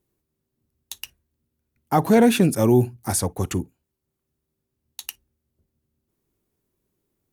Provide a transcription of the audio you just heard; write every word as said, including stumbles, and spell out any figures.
Akwai rashin tsaro a Sokoto.